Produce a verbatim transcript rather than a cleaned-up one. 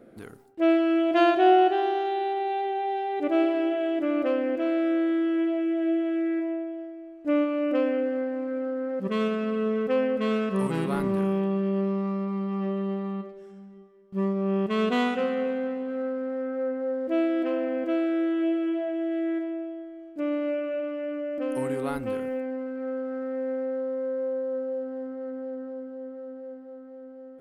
there. Oleander. Oleander.